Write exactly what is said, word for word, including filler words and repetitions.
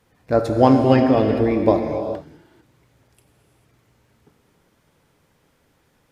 That's one blink on the green button.